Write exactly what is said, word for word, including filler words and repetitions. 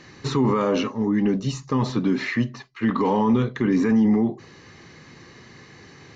Les sauvages ont une distance de fuite plus grande que les animaux.